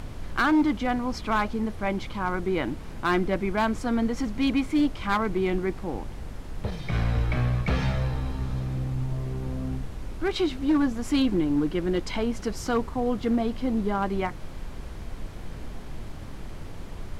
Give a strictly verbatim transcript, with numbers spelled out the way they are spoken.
and a general strike in the French Caribbean. I'm Debbie Ransom, and this is B B C Caribbean Report. British viewers this evening were given a taste of so-called Jamaican Yardie